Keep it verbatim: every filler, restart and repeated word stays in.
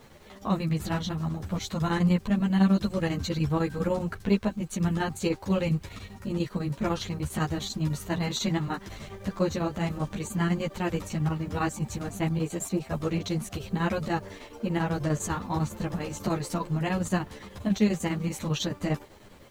Ovim izražavamo poštovanje prema narodu Vurenđer i Vojvurung, pripadnicima nacije Kulin i njihovim prošlim i sadašnjim starešinama. Također odajemo priznanje tradicionalnim vlasnicima zemlje iza svih aboriđinskih naroda i naroda sa ostrava iz Torres Ogmoreuza, na čijoj zemlji slušate